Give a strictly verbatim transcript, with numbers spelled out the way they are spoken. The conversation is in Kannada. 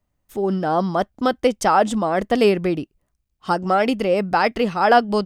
ಫೋನ್ನ ಮತ್ಮತ್ತೆ ಚಾರ್ಜ್ ಮಾಡ್ತಲೇ ಇರ್ಬೇಡಿ. ಹಾಗ್ಮಾಡಿದ್ರೆ ಬ್ಯಾಟರಿ ಹಾಳಾಗ್ಬೋದು.